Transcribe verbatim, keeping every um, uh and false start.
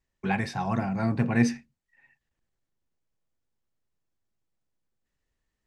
Populares ahora, ¿verdad? ¿No te parece?